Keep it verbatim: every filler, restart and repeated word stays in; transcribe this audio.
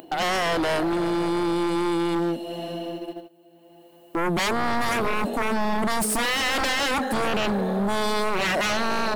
العالمين أبلغكم رسالات ربي